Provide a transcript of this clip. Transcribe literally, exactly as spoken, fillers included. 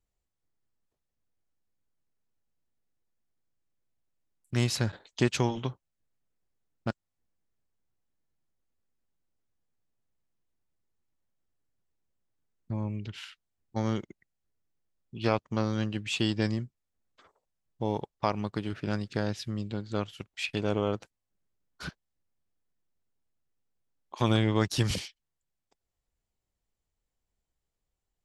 Neyse geç oldu. Ben- Tamamdır. Onu yatmadan önce bir şey deneyeyim. O parmak ucu falan hikayesi miydi? Zar zor bir şeyler vardı. Ona bir bakayım.